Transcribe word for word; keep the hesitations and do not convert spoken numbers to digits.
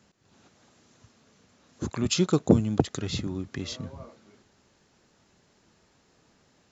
включи какую нибудь красивую песню